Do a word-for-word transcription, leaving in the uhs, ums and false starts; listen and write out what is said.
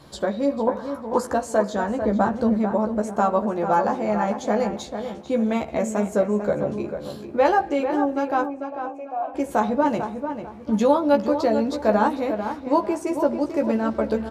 रहे हो उसका सच जानने के बाद तुम्हें बहुत पछतावा होने वाला है। एंड आई चैलेंज कि मैं ऐसा जरूर करूंगी। वेल अब देखना होगा कि साहिबा ने जो अंगद को चैलेंज करा है वो किसी सबूत के बिना पर तो